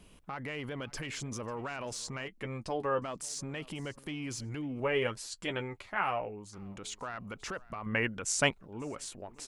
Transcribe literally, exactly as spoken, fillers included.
I gave imitations of a rattlesnake and told her about Snaky McPhee's new way of skinning cows and described the trip I made to Saint Louis once.